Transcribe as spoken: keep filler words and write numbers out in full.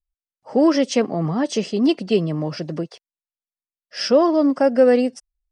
Хуже, чем у мачехи, нигде не может быть. Шел он, как говорится,